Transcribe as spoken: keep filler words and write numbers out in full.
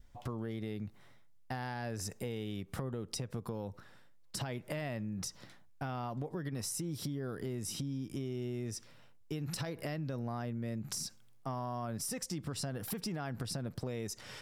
operating as a prototypical tight end. Uh, what we're going to see here is he is in tight end alignment on sixty percent, at fifty-nine percent of plays.